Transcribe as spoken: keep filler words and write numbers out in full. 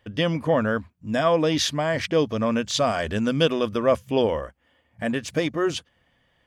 The dim corner now lay smashed open on its side in the middle of the rough floor, and its papers